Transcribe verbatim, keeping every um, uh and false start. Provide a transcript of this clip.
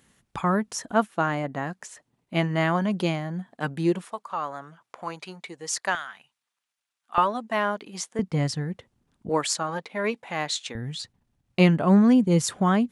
parts of viaducts, and now and again a beautiful column pointing to the sky. All about is the desert or solitary pastures, and only this white